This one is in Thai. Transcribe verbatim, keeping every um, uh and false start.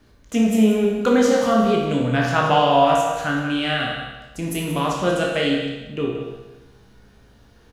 จริงๆก็ไม่ใช่ความผิดหนูนะคะบอสครั้งเนี้ยจริงๆบอสควรจะไปดุ